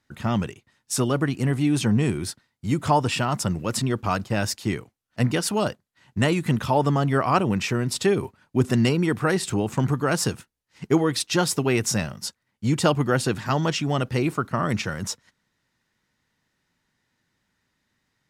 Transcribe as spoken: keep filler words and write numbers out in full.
or comedy, celebrity interviews or news, you call the shots on what's in your podcast queue. And guess what? Now you can call them on your auto insurance too with the Name Your Price tool from Progressive. It works just the way it sounds. You tell Progressive how much you want to pay for car insurance.